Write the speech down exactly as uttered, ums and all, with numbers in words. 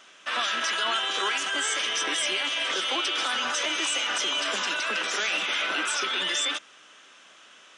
Fund to go up three percent this year before declining ten percent in twenty twenty-three. It's tipping to six.